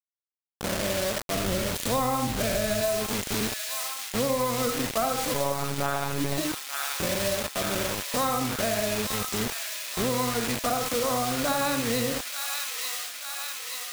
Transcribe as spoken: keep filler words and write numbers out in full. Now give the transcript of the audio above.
Only pass on